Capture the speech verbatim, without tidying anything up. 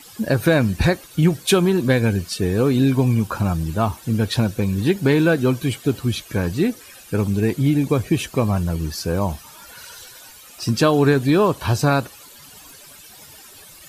에프엠 백육 점 일 메가헤르츠예요. 천육십일 입니다. 임백천의 백뮤직 매일 낮 열두 시부터 두 시까지 여러분들의 일과 휴식과 만나고 있어요. 진짜 올해도요 다사